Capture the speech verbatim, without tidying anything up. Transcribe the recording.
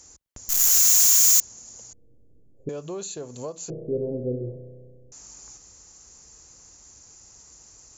Феодосия в двадцать первом году.